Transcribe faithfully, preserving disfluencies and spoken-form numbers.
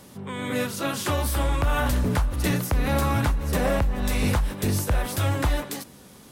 Мир сошел с ума, птицы улетели. Представь, что нет